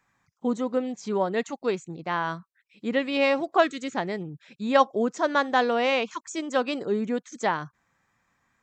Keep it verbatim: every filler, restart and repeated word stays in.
보조금 지원을 촉구했습니다. 이를 위해 호컬 주지사는 이억 오천만 달러의 혁신적인 의료 투자,